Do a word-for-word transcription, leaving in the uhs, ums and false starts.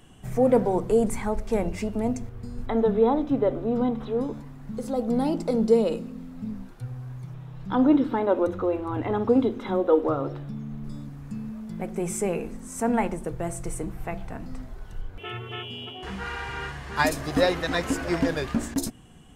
affordable AIDS healthcare and treatment, and the reality that we went through is like night and day. I'm going to find out what's going on, and I'm going to tell the world. Like they say, sunlight is the best disinfectant. I'll be there in the next few minutes.